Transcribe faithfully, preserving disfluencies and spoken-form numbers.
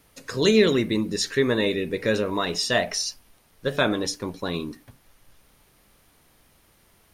"I've clearly been discriminated because of my sex," the feminist complained.